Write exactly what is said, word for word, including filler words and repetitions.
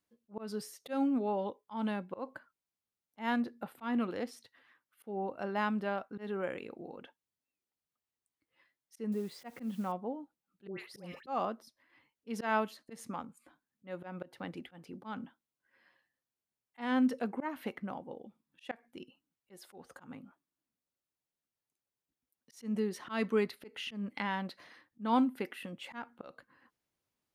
was a Stonewall Honor book and a finalist for a Lambda Literary Award. Sindhu's second novel, Blue-Skinned Gods, is out this month, November twenty twenty-one. And a graphic novel, Shakti, is forthcoming. Sindhu's hybrid fiction and non-fiction chapbook,